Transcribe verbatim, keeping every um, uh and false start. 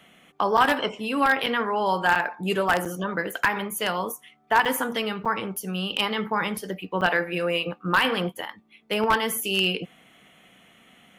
A lot of, if you are in a role that utilizes numbers, I'm in sales, that is something important to me and important to the people that are viewing my LinkedIn. They want to see